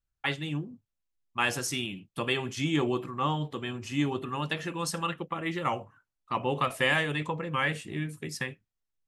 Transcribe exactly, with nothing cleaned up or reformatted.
mais nenhum. Mas assim, tomei um dia, o outro não, tomei um dia, o outro não, até que chegou uma semana que eu parei geral. Acabou o café, eu nem comprei mais e fiquei sem.